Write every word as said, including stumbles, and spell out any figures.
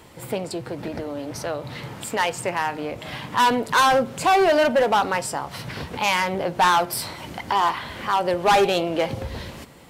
things you could be doing. So it's nice to have you. Um, I'll tell you a little bit about myself and about uh, how the writing